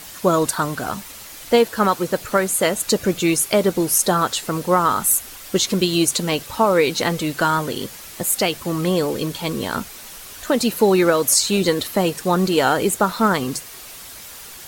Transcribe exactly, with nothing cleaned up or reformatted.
world hunger. They've come up with a process to produce edible starch from grass, which can be used to make porridge and ugali, a staple meal in Kenya. twenty-four-year-old student Faith Wandia is behind